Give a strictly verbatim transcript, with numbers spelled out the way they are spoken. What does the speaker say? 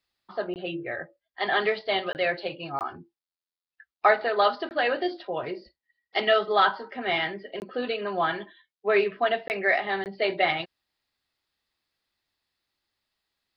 behavior and understand what they are taking on. Arthur loves to play with his toys and knows lots of commands, including the one where you point a finger at him and say bang.